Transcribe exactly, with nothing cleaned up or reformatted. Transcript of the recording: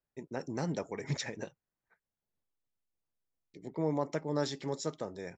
え、な、なんだこれみたいな。僕も全く同じ気持ちだったんで、